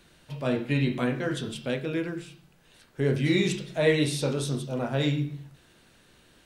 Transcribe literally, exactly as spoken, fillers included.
by greedy bankers and speculators who have used Irish citizens in a high